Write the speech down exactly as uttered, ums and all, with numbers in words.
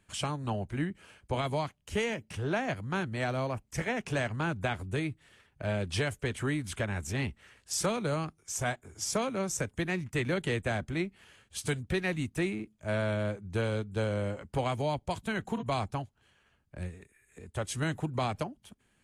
chambre non plus, pour avoir clairement, mais alors là, très clairement dardé euh, Jeff Petrie du Canadien. Ça, là, ça, ça, là, cette pénalité-là qui a été appelée, c'est une pénalité euh, de, de pour avoir porté un coup de bâton. Euh, t'as-tu vu un coup de bâton?